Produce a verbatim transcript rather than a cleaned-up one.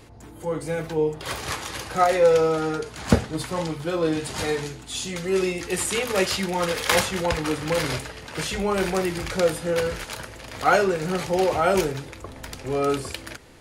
For example, Kaya was from a village, and she really, it seemed like she wanted, all she wanted was money. But she wanted money because her island, her whole island was